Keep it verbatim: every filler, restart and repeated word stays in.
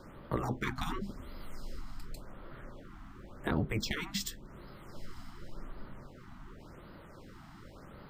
I'll log back on. That will be changed.